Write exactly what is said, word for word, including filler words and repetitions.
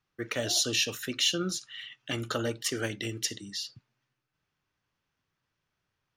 America as social fictions and collective identities.